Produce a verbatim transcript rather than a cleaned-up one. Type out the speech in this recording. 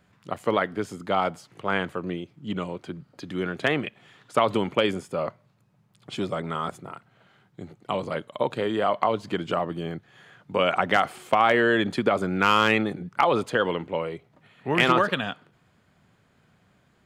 I feel like this is God's plan for me, you know, to, to do entertainment. Because I was doing plays and stuff. She was like, nah, it's not. And I was like, okay, yeah, I'll, I'll just get a job again. But I got fired in two thousand nine. And I was a terrible employee. Where were you working at?